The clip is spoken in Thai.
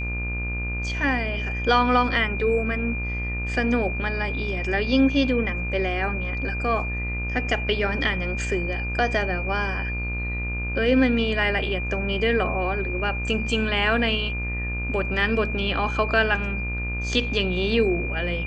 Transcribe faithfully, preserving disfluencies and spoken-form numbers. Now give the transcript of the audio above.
ใช่ค่ะลองลองอ่านดูมันสนุกมันละเอียดแล้วยิ่งพี่ดูหนังไปแล้วเงี้ยแล้วก็ถ้ากลับไปย้อนอ่านหนังสืออะก็จะแบบว่าเอ้ยมันมีรายละเอียดตรงนี้ด้วยเหรอหรือแบบจริงๆแล้วในบทนั้นบทนี้อ๋อเขากำลังคิดอย่างนี้อยู่อะไร